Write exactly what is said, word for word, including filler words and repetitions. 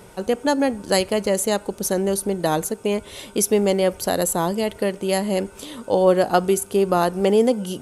अपना अपना जायका जैसे आपको पसंद है उसमें डाल सकते हैं। इसमें मैंने अब सारा साग ऐड कर दिया है और अब इसके बाद मैंने ना